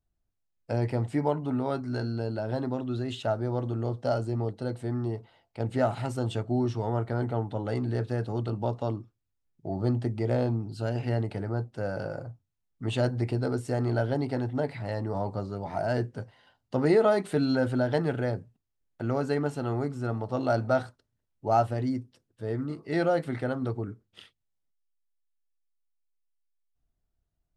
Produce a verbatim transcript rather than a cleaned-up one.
آه، كان في برضو اللي هو ال- ال- الاغاني برضو زي الشعبيه برضو اللي هو بتاع زي ما قلت لك فهمني. كان فيها حسن شاكوش وعمر كمان كانوا مطلعين اللي هي بتاعت عود البطل وبنت الجيران. صحيح يعني كلمات آه، مش قد كده، بس يعني الاغاني كانت ناجحه يعني وهكذا وحققت. طب ايه رايك في ال- في الاغاني الراب اللي هو زي مثلا ويجز لما طلع البخت وعفاريت؟ فاهمني، ايه رايك في الكلام ده كله؟